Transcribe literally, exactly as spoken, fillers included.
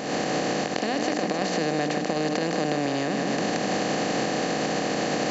Can I take a bus to the Metropolitan Condominium?